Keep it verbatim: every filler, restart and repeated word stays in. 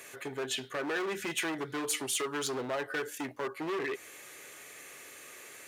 convention primarily featuring the builds from servers in the Minecraft theme park community.